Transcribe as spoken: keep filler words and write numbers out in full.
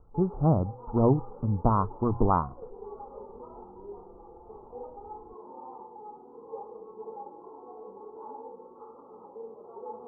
His head, throat, and back were black.